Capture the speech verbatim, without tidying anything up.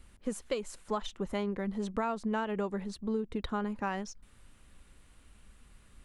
his face flushed with anger and his brows knotted over his blue Teutonic eyes.